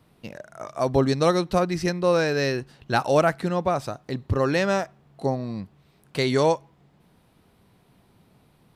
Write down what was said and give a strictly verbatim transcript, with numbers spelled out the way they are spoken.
volviendo a lo que tú estabas diciendo de, de las horas que uno pasa, el problema con que yo